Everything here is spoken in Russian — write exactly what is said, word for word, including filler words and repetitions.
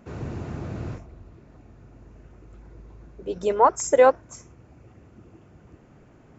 бегемот срет.